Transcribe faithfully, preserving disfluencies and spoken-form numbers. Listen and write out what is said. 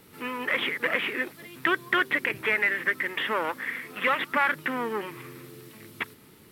Així, així, tot, tots aquests gèneres de cançó jo els porto